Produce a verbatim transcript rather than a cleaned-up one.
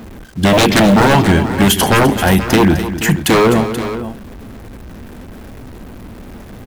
De Mecklembourg, le Strauch a été le tuteur